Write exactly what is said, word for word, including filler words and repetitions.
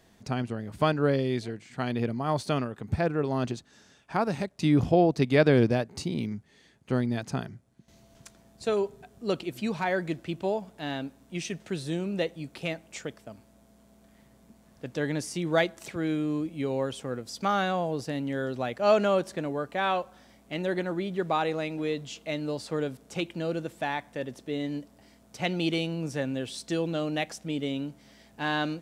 times during a fundraise or trying to hit a milestone or a competitor launches. How the heck do you hold together that team during that time? So, look, if you hire good people, um, you should presume that you can't trick them. That they're going to see right through your sort of smiles and you're like, oh, no, it's going to work out. And they're going to read your body language and they'll sort of take note of the fact that it's been ten meetings and there's still no next meeting. Um,